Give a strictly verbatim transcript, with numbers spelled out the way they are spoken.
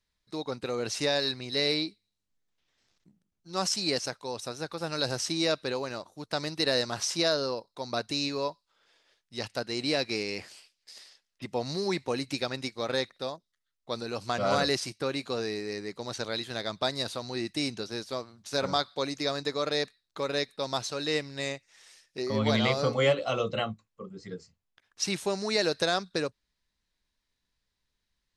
Tuvo controversial Milei. No hacía esas cosas, esas cosas no las hacía, pero bueno, justamente era demasiado combativo y hasta te diría que tipo muy políticamente incorrecto, cuando los Claro, manuales históricos de, de- de cómo se realiza una campaña son muy distintos. Es son- ser más claro. políticamente corre- correcto, más solemne. Eh, Como que mi ley fue muy bueno, a, a lo Trump, por decir así. sí, fue muy a lo Trump, pero